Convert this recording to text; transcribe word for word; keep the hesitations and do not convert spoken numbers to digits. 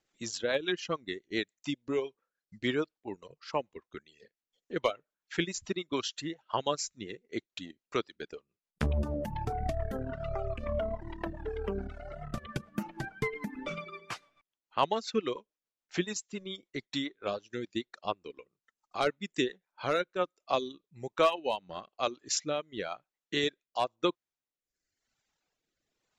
ইসরায়েলের সঙ্গে এর তীব্র বিরোধপূর্ণ সম্পর্ক নিয়ে। এবার ফিলিস্তিনি গোষ্ঠী হামাস নিয়ে একটি প্রতিবেদন। হামাস হলো ফিলিস্তিনি একটি রাজনৈতিক আন্দোলন। আরবিতে হারাকাত আল মুকাওয়ামা আল ইসলামিয়া এর আদ্য